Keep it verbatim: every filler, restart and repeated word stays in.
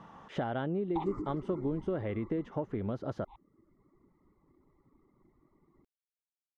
शारांनी लेगीत आमचो गोंयचो हेरिटेज हो फेमस आसा.